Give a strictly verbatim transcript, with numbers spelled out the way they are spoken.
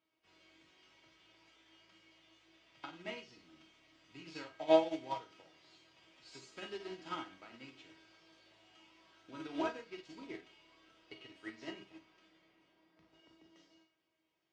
Amazingly, these are all waterfalls, suspended in time by nature. When the weather gets weird, it can freeze anything.